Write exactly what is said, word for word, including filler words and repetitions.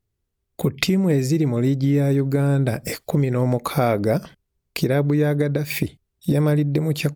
Ku ttiimu eziri mu liigi ya Uganda ekkumi n'omukaaga, kiraabu ya Gaddafi yamaliddemu kya